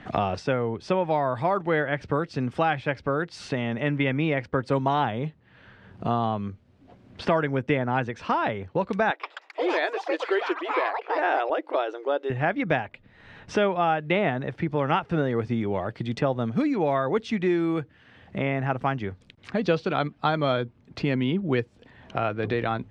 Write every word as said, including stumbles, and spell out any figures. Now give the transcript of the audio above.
Uh, so some of our hardware experts and flash experts and N V M E experts, oh my, um, starting with Dan Isaacs. Hi, welcome back. Hey, man, it's, it's great to be back. Yeah, likewise. I'm glad to have you back. So, uh, Dan, if people are not familiar with who you are, could you tell them who you are, what you do, and how to find you? Hey, Justin. I'm I'm a T M E with uh, the Data on